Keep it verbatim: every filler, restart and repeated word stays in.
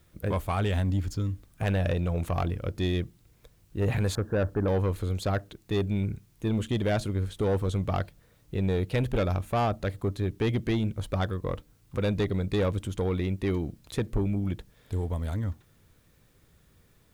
Hvor farlig er han lige for tiden? Han er enormt farlig, og det, ja, han er så svær at spille overfor, for som sagt, det er, den, det er måske det værste, du kan stå overfor som bak. En øh, kantspiller, der har fart, der kan gå til begge ben og sparker godt. Hvordan dækker man det op, hvis du står alene? Det er jo tæt på umuligt. Det håber Aubameyang jo.